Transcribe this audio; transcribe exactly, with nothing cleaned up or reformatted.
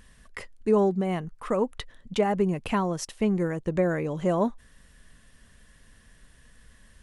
the old man croaked, jabbing a calloused finger at the burial hill.